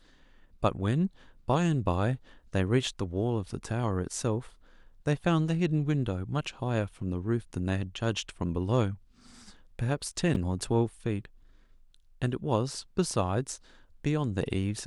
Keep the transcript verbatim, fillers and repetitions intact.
But when, by and by, they reached the wall of the tower itself, they found the hidden window much higher from the roof than they had judged from below, perhaps ten or twelve feet, and it was, besides, beyond the eaves